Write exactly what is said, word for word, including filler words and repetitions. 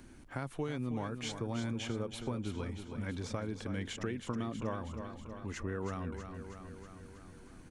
Halfway in the march, the land showed up splendidly, and I decided to make straight for Mount Darwin, which we are rounding.